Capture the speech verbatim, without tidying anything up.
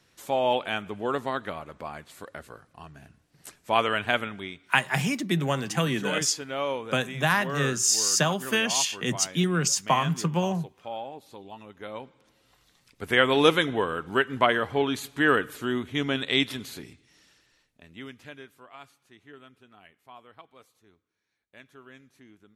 fall, and the word of our God abides forever. Amen. Father in heaven, we I, I hate to be the one to tell you this, to know that but that is selfish, it's irresponsible. Man, the Apostle Paul, so long ago, but they are the living word written by your Holy Spirit through human agency. And you intended for us to hear them tonight. Father, help us to enter into the